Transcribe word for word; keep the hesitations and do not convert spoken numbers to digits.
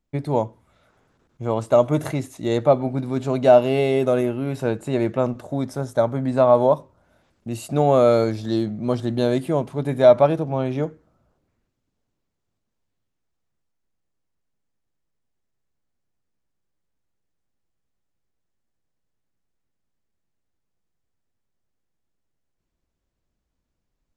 que toi. Genre, c'était un peu triste. Il n'y avait pas beaucoup de voitures garées dans les rues. Ça, tu sais, il y avait plein de trous et tout ça. C'était un peu bizarre à voir. Mais sinon, euh, je l'ai, moi, je l'ai bien vécu. Pourquoi t'étais à Paris, toi, pendant les J O?